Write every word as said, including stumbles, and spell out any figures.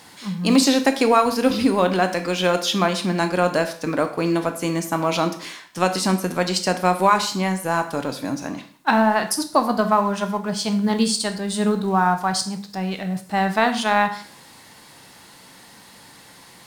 Mhm. I myślę, że takie wow zrobiło, dlatego że otrzymaliśmy nagrodę w tym roku Innowacyjny Samorząd dwa tysiące dwudziesty drugi właśnie za to rozwiązanie. A co spowodowało, że w ogóle sięgnęliście do źródła właśnie tutaj w P E W E, że